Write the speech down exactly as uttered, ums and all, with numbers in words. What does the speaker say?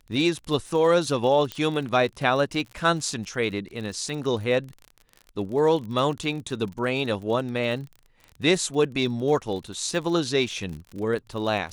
These plethoras of all human vitality concentrated in a single head, the world mounting to the brain of one man, this would be mortal to civilization were it to last.